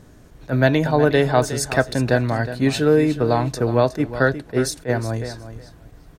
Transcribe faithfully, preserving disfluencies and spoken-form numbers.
The many holiday houses kept in Denmark usually belong to wealthy Perth-based families.